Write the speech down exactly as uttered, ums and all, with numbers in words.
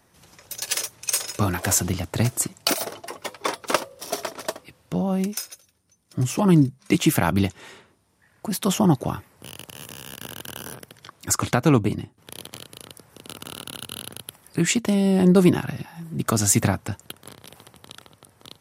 poi una cassa degli attrezzi e poi un suono indecifrabile. Questo suono qua. Ascoltatelo bene. Riuscite a indovinare di cosa si tratta?